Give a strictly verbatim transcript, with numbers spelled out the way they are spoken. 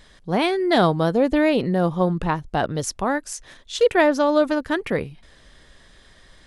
Land no, Mother, there ain't no home path about Miss Parks. She drives all over the country.